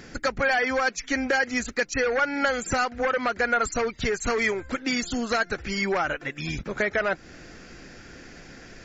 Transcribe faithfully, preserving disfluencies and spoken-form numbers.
suka fi rayuwa cikin daji suka ce wannan sabuwar maganar sauke sauyin kuɗi su za ta fi yi wa raɗaɗi. To kai kana